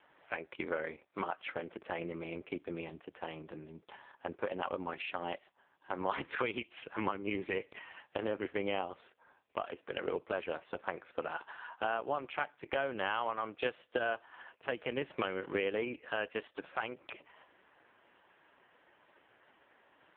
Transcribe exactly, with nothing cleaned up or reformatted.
thank you very much for entertaining me and keeping me entertained and and putting up with my shite and my tweets and my music and everything else. But it's been a real pleasure, so thanks for that. Uh, one track to go now, and I'm just uh, taking this moment, really, uh, just to thank